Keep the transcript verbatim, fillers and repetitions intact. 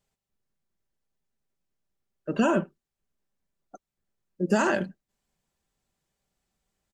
Total, total.